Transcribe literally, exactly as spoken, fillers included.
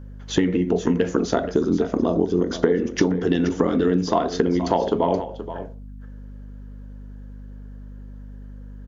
Seeing people from different sectors and different levels of experience jumping in and throwing their insights in, and we talked about